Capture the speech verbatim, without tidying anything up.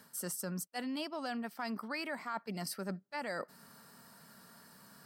systems that enable them to find greater happiness with a better